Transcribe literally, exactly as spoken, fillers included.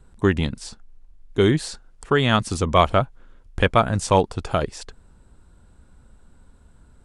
Ingredients: goose, three ounces of butter, pepper and salt to taste.